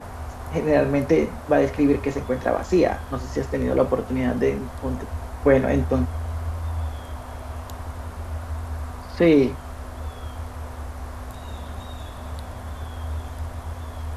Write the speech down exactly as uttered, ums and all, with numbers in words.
generalmente va a describir que se encuentra vacía. No sé si has tenido la oportunidad de... Bueno, entonces... Sí.